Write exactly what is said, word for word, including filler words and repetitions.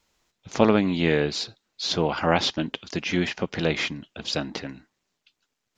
The following years saw harassment of the Jewish population of Xanten.